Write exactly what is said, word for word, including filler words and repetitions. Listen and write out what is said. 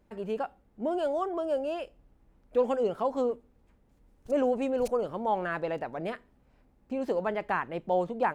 กี่ทีก็มึงอย่างงู้นมึงอย่างนี้จนคนอื่นเขาคือไม่รู้พี่ไม่รู้คนอื่นเขามองนาเป็นอะไรแต่วันเนี้ยพี่รู้สึกว่าบรรยากาศในโปรทุกอย่าง